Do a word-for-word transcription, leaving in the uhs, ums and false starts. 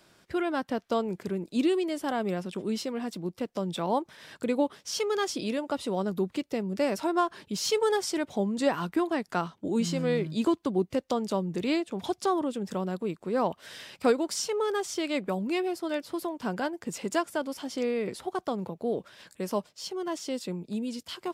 표를 맡았던 그런 이름 있는 사람이라서 좀 의심을 하지 못했던 점, 그리고 심은하 씨 이름값이 워낙 높기 때문에 설마 이 심은하 씨를 범죄에 악용할까 뭐 의심을 음. 이것도 못했던 점들이 좀 허점으로 좀 드러나고 있고요. 결국 심은하 씨에게 명예훼손을 소송당한 그 제작사도 사실 속았던 거고, 그래서 심은하 씨의 지금 이미지 타격